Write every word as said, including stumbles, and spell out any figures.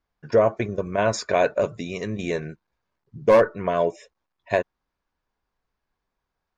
dropping the mascot of the Indian, Dartmouth had